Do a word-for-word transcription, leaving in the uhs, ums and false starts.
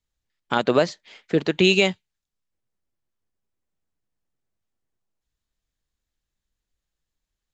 हाँ तो बस, फिर तो ठीक है।